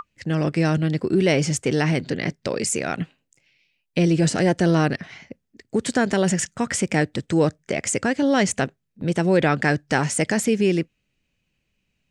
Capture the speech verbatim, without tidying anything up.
teknologia on niin kuin yleisesti lähentyneet toisiaan. Eli jos ajatellaan, kutsutaan tällaiseksi kaksikäyttötuotteeksi kaikenlaista, mitä voidaan käyttää sekä siviili-